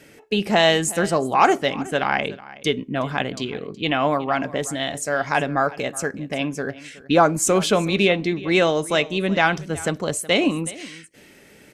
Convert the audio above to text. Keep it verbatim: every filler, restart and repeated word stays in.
because there's a lot of things that I didn't know how to do, you know, or run a business or how to market certain things or be on social media and do reels, like even down to the simplest things.